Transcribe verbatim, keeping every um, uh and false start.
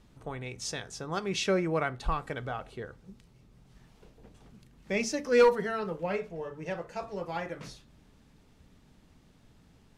point eight cents. And let me show you what I'm talking about here. Basically, over here on the whiteboard, we have a couple of items